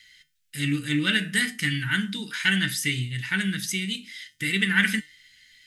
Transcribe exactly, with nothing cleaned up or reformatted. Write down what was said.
الو- الولد ده كان عنده حالة نفسية، الحالة النفسية دي تقريبا، عارف